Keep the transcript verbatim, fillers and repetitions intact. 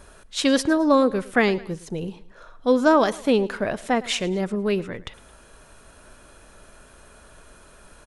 She was no longer frank with me, although I think her affection never wavered.